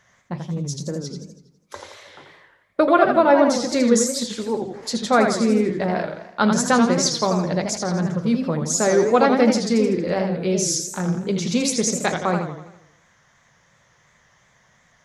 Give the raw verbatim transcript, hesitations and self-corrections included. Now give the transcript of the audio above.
lacking in stability. But what, what I wanted to do was to, to try to uh, understand this from an experimental viewpoint. So what I'm going to do um, is um, introduce this effect by